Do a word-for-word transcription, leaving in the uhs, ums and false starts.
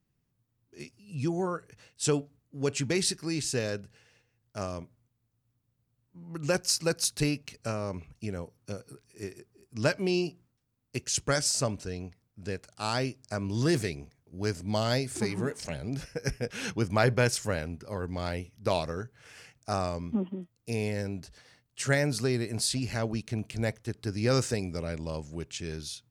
Your so what you basically said. Um, let's let's take um, you know. Uh, let me express something that I am living with my favorite mm-hmm. friend, with my best friend or my daughter, um, mm-hmm. and translate it and see how we can connect it to the other thing that I love, which is